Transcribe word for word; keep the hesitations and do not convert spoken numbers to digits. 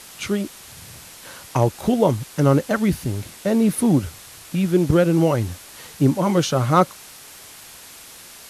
treat. Al kulam, and on everything, any food, even bread and wine. Im amar shahak